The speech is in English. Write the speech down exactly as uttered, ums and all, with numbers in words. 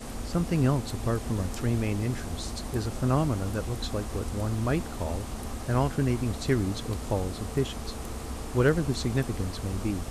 Something else apart from our three main interests is a phenomenon that looks like what one might call an alternating series of falls of fishes, whatever the significance may be.